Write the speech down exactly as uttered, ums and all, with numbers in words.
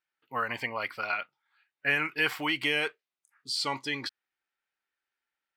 or anything like that. And if we get something